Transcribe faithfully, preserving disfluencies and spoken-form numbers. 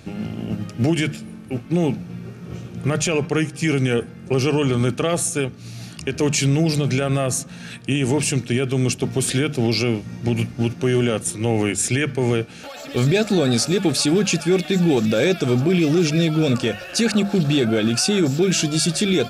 будет, ну, начало проектирования лыжероллерной трассы. Это очень нужно для нас. И, в общем-то, я думаю, что после этого уже будут, будут появляться новые слеповые. В биатлоне Слепов всего четвертый год. До этого были лыжные гонки. Технику бега Алексею больше десяти лет.